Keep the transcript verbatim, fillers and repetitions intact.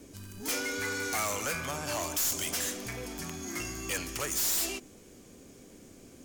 I'll let my heart speak in place